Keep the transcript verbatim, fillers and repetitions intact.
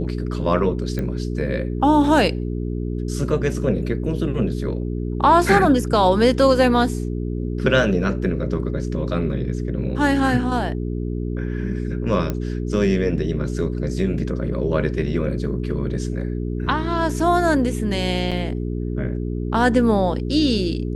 大きく変わろうとしてまして、ああ、はい。数ヶ月後に結婚するんですよ。ああ、そうなんですか。おめでとうございます。プランになってるのかどうかがちょっと分かんないですけども、はいはいはい。まあそういう面で今すごく準備とかには追われているような状況ですね。ああ、そうなんですね。はい、ああ、でもいい